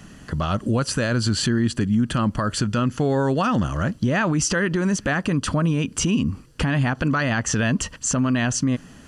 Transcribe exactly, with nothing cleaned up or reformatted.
about. What's That is a series that you, Tom Parks, have done for a while now, right? Yeah, we started doing this back in twenty eighteen. Kind of happened by accident. Someone asked me,